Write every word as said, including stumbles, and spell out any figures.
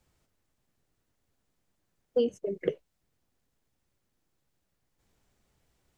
Sí, siempre.